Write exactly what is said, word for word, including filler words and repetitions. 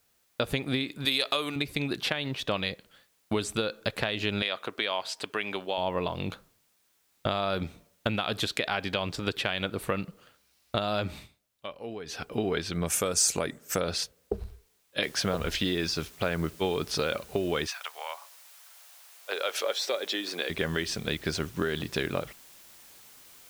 I think the, the only thing that changed on it was that occasionally I could be asked to bring a war along. Um, and that would just get added onto the chain at the front. Um, I always, always in my first, like, first X amount of years of playing with boards, I always had a war. I, I've, I've started using it again recently because I really do like